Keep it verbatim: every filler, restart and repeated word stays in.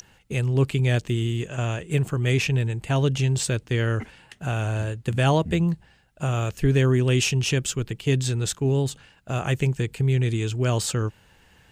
in looking at the uh, information and intelligence that they're uh, developing uh, through their relationships with the kids in the schools, uh, I think the community is well served.